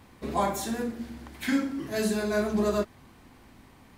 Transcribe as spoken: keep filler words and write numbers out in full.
Partisi'nin tüm ezilenlerin burada